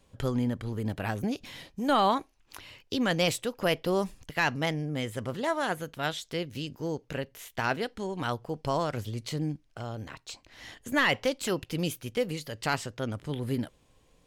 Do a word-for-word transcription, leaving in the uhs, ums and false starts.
пълни, наполовина празни, но има нещо, което така мен ме забавлява, а затова ще ви го представя по малко по-различен а, начин. Знаете, че оптимистите виждат чашата наполовина